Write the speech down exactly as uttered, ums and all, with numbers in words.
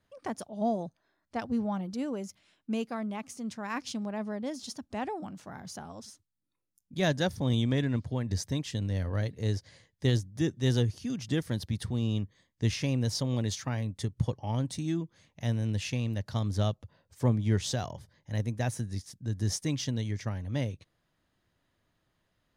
I think that's all that we want to do, is make our next interaction, whatever it is, just a better one for ourselves. Yeah, definitely. You made an important distinction there, right? Is there's di- there's a huge difference between the shame that someone is trying to put onto you and then the shame that comes up from yourself. And I think that's the, the distinction that you're trying to make.